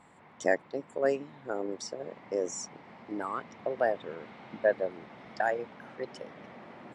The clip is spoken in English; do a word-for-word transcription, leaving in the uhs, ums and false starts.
Technically, Hamza is not a letter, but a diacritic.